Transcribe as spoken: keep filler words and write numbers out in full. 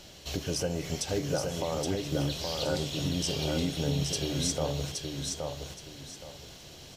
because then you can take that fire with you and use it in the evening to start with. To start with.